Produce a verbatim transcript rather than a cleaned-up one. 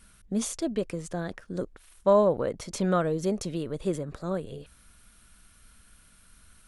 Mister Bickersdyke looked forward to tomorrow's interview with his employee.